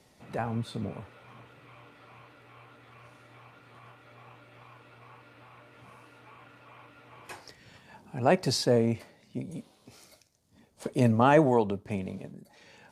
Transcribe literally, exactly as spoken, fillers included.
Down some more. I like to say, you, you, in my world of painting,